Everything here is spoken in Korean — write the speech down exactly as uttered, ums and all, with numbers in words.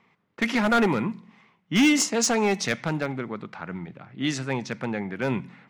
특히 하나님은 이 세상의 재판장들과도 다릅니다. 이 세상의 재판장들은